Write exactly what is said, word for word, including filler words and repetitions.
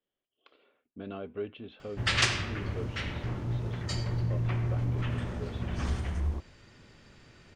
Menai Bridge is home to two ocean sciences, part of Bangor University.